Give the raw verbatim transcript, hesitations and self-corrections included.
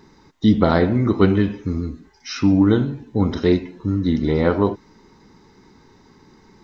Die beiden gründeten Schulen und regten die Lehre